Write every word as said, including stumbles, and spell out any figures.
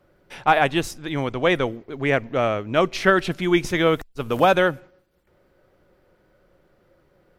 I, I just, you know, the way the we had uh, no church a few weeks ago because of the weather.